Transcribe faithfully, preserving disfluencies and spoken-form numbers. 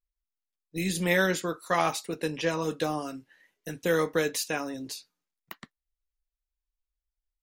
These mares were crossed with Angelo Don and thoroughbred stallions.